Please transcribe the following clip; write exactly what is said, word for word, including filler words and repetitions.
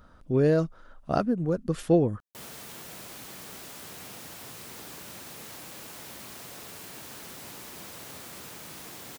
Well, I've been wet before.